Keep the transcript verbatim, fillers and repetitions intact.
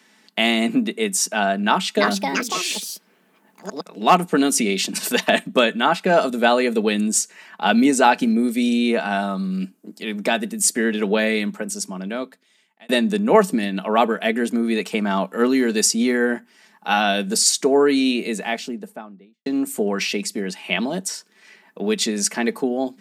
and it's uh, Noshka. Noshka. Noshka. A lot of pronunciations of that, but Noshka of the Valley of the Winds, uh, Miyazaki movie, um, the guy that did Spirited Away and Princess Mononoke. And then The Northman, a Robert Eggers movie that came out earlier this year. Uh, the story is actually the foundation for Shakespeare's Hamlet, which is kind of cool.